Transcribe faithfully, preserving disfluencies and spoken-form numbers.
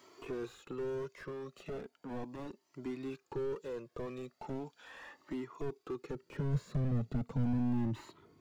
Laszlo Choquette, Robert Belico and Tony Khoo. We hope to capture some of the common names.